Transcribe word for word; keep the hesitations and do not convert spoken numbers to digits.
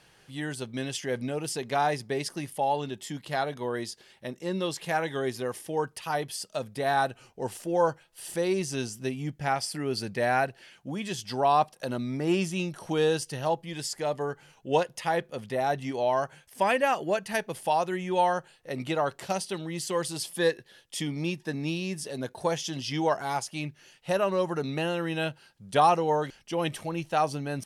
years of ministry, I've noticed that guys basically fall into two categories, and in those categories there are four types of dad, or four phases that you pass through as a dad. We just dropped an amazing quiz to help you discover what type of dad you are, find out what type of father you are, and get our custom resources fit to meet the needs and the questions you are asking. Head on over to men arena dot org, join twenty thousand men